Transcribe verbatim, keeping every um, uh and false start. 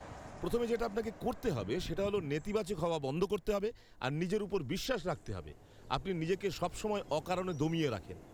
প্রথমে যেটা আপনাকে করতে হবে সেটা হলো নেতিবাচক হওয়া বন্ধ করতে হবে আর নিজের উপর বিশ্বাস রাখতে হবে। আপনি নিজেকে সবসময় অকারণে দমিয়ে রাখেন।